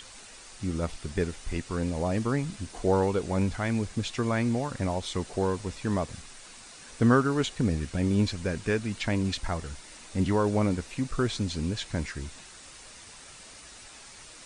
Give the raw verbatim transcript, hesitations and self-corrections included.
You left a bit of paper in the library. You quarreled at one time with Mister Langmore and also quarreled with your mother. The murder was committed by means of that deadly Chinese powder, and you are one of the few persons in this country